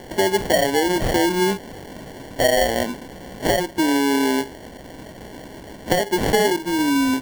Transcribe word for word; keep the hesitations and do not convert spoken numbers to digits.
thirty-seven, thirty, and thirty, thirty, thirty.